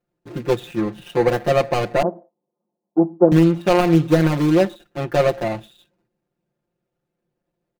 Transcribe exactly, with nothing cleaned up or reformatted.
sobre cada apartat, obtenint-se la mitjana d'elles en cada cas.